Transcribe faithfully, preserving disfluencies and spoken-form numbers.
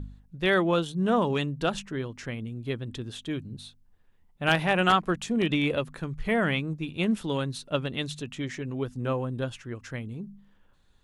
There was no industrial training given to the students, and I had an opportunity of comparing the influence of an institution with no industrial training